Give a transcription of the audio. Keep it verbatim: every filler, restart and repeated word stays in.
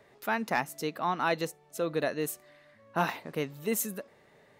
Fantastic. Aren't I just so good at this? Ah, okay, this is the...